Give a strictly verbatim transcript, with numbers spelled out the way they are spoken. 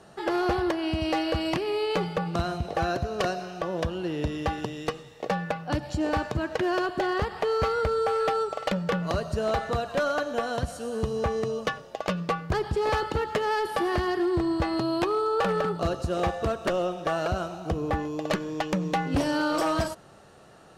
mangkat lan muli aja padha batu aja padha nesu aja padha saru aja padha ganggu.